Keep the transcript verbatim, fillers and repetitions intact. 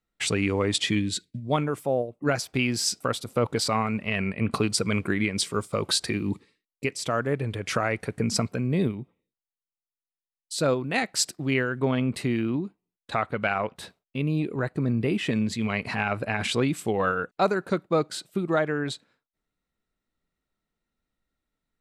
Actually, you always choose wonderful recipes for us to focus on and include some ingredients for folks to get started and to try cooking something new. So next, we're going to talk about any recommendations you might have, Ashley, for other cookbooks, food writers.